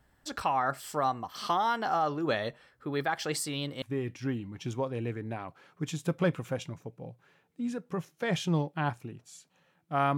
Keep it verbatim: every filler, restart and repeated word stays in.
a car from Han uh, Lue, who we've actually seen in their dream, which is what they live in now, which is to play professional football. These are professional athletes. Um,